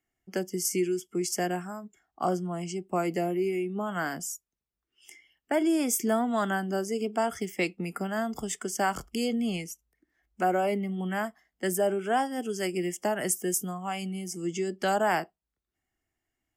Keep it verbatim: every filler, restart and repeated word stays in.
مدت سی روز پشت سر هم آزمایش پایداری و ایمان است. ولی اسلام آن اندازه که برخی فکر می کنند خشک و سختگیر نیست. برای نمونه در ضرورت روزه گرفتن استثناهایی نیز وجود دارد.